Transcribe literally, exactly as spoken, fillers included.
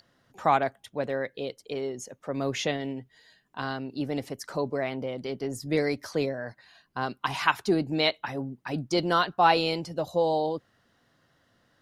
product, whether it is a promotion, um, even if it's co-branded, it is very clear. Um, I have to admit, I I did not buy into the whole